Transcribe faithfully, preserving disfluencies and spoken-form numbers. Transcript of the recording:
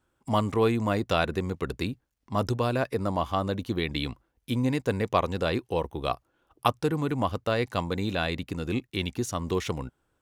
മൺറോയുമായി താരതമ്യപ്പെടുത്തി മധുബാല എന്ന മഹാനടിക്ക് വേണ്ടിയും ഇങ്ങനെ തന്നെ പറഞ്ഞതായി ഓർക്കുക, അത്തരമൊരു മഹത്തായ കമ്പനിയിലായിരിക്കുന്നതിൽ എനിക്ക് സന്തോഷമുണ്ട്.